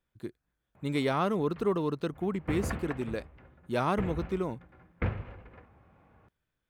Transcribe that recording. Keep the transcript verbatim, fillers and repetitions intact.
நீங்க யாரும் ஒருத்தரோட ஒருத்தர் கூடி பேசிக்கிறது இல்ல, யார் முகத்திலும்